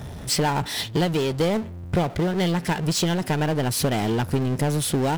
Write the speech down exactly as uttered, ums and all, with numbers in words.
se la, la vede proprio nella ca- vicino alla camera della sorella, quindi in casa sua